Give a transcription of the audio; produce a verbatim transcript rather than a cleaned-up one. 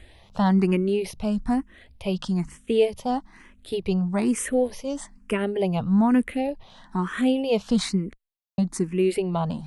founding a newspaper, taking a theatre, keeping racehorses, gambling at Monaco are highly efficient modes of losing money.